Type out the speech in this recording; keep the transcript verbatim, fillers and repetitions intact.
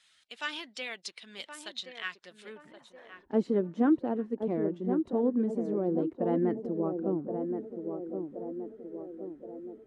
If I had dared to commit such an act of rudeness, I should have jumped out of the carriage and have told Missus Roylake that I meant to walk home.